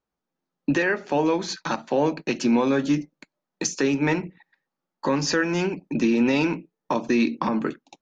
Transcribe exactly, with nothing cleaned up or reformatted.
There follows a folk etymology statement concerning the name of the Umbrian.